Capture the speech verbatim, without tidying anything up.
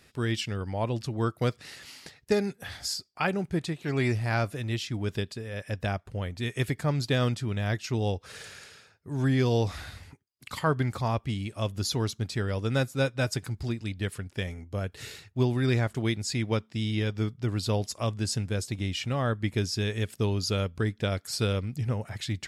inspiration or a model to work with, then I don't particularly have an issue with it at that point. If it comes down to an actual real carbon copy of the source material, then that's that that's a completely different thing. But we'll really have to wait and see what the uh, the, the results of this investigation are, because uh, if those uh, brake ducts um, you know actually